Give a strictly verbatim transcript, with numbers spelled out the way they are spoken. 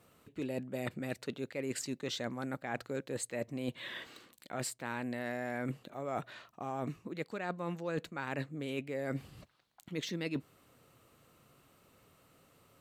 épületbe, mert hogy ők elég szűkösen vannak átköltöztetni. Aztán a, a, a, ugye korábban volt már még, még Sümegi